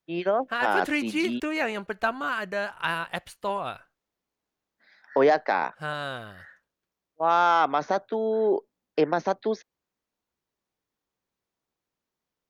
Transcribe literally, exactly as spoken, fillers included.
Kilo, Ha, tu ah, three G three G. tu yang yang pertama ada, ah, App Store ah? Oh, ya kah? Ha. Wah, masa tu eh, masa tu